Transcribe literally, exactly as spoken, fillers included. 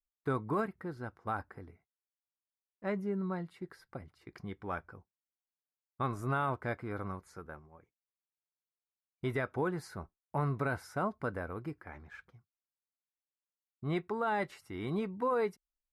то горько заплакали. Один мальчик с пальчик не плакал. Он знал, как вернуться домой. Идя по лесу, он бросал по дороге камешки. «Не плачьте и не бойтесь!»